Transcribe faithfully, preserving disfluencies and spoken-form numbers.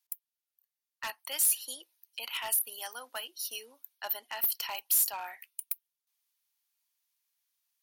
At this heat, it has the yellow-white hue of an F-type star.